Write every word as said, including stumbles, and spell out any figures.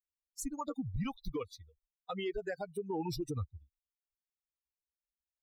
সিনেমাটা খুব বিরক্তিকর ছিল। আমি এটা দেখার জন্য অনুশোচনা করি।